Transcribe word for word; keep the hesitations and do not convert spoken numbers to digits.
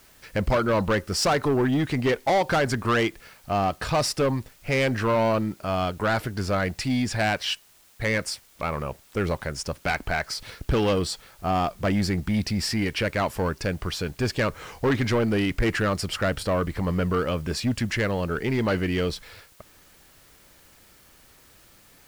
and partner on Break the Cycle, where you can get all kinds of great uh, custom, hand-drawn, uh, graphic design tees, hats, pants, I don't know. There's all kinds of stuff, backpacks, pillows, uh, by using B T C at checkout for a ten percent discount. Or you can join the Patreon Subscribe Star, become a member of this YouTube channel under any of my videos.